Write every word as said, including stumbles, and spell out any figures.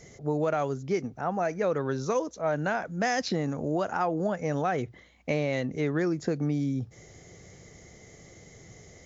with what I was getting. I'm like, yo, the results are not matching what I want in life. And it really took me